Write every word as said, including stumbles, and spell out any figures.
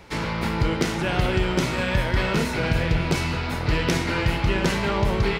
Who can tell you what they're gonna say? You can think you know the